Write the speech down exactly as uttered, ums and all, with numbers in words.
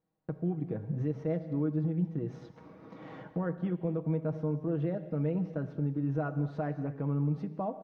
Pública, dezessete de oito de dois mil e vinte e três. Um arquivo com documentação do projeto também está disponibilizado no site da Câmara Municipal.